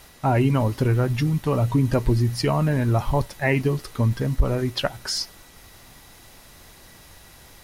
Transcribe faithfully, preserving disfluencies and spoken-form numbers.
Ha inoltre raggiunto la quinta posizione nella Hot Adult Contemporary Tracks.